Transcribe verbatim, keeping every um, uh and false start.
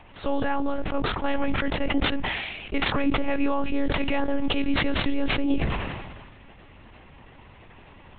sold out. A lot of folks clamoring for tickets, and it's great to have you all here together in K B C O Studios. Thank you.